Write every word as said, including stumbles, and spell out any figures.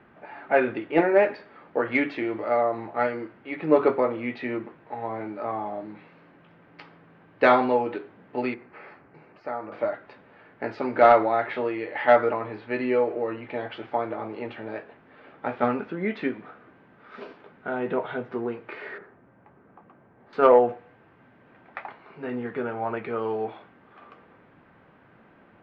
either the internet or YouTube. Um, I'm. You can look up on YouTube on um, download bleep sound effect, and some guy will actually have it on his video, or you can actually find it on the internet. I found it through YouTube. I don't have the link. So then you're gonna want to go